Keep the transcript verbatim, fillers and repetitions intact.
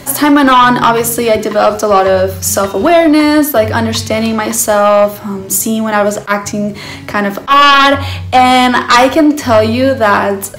As time went on, obviously I developed a lot of self-awareness, like understanding myself, um, seeing when I was acting kind of odd, and I can tell you that